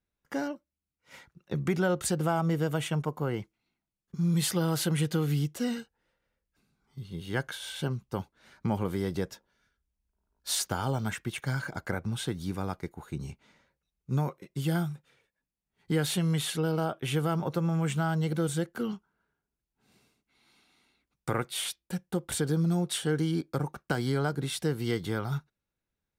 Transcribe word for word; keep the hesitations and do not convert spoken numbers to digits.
Kal? Bydlel před vámi ve vašem pokoji. Myslela jsem, že to víte. Jak jsem to mohl vědět? Stála na špičkách a kradmo se dívala ke kuchyni. No, já... Já si myslela, že vám o tom možná někdo řekl. Proč jste to přede mnou celý rok tajila, když jste věděla,